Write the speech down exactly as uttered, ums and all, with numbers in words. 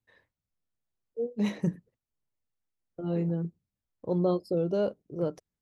Aynen. Ondan sonra da zaten